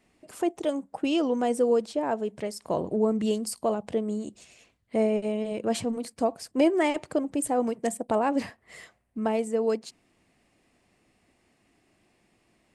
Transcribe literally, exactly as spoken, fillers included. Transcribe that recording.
Foi tranquilo, mas eu odiava ir pra escola. O ambiente escolar pra mim, é, eu achava muito tóxico. Mesmo na época eu não pensava muito nessa palavra, mas eu odiava.